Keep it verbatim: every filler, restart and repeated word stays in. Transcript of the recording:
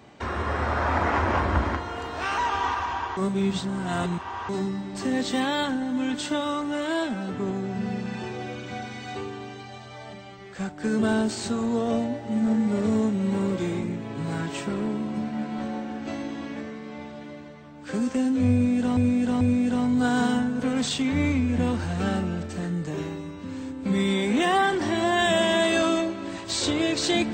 거기서 안고 잠을 청하고 가끔 알 수 없는 눈물이 나죠. 그댄 이런 이런 이런 나를 싫어할 텐데 미안해요. 씩씩